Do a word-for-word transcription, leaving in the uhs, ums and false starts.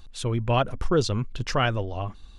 So he bought a prism to try the law,